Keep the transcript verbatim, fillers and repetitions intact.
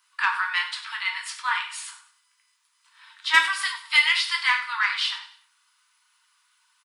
government to put in its place. Jefferson finished the Declaration.